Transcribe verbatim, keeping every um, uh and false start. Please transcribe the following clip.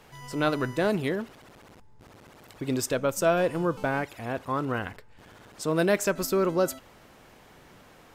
So now that we're done here, we can just step outside and we're back at OnRack. So in the next episode of Let's